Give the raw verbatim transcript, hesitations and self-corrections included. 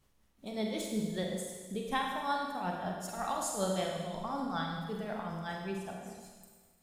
In addition to this, Decathlon products are also available online through their online resellers.